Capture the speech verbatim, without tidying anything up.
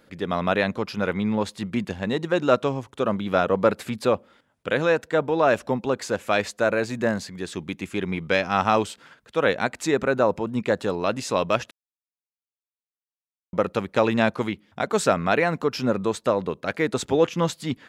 kde mal Marian Kočner v minulosti byt hneď vedľa toho, v ktorom býva Robert Fico. Prehliadka bola aj v komplexe Five Star Residence, kde sú byty firmy bé á House, ktorej akcie predal podnikateľ Ladislav Bašta Robertovi Kaliňákovi. Ako sa Marian Kočner dostal do takejto spoločnosti?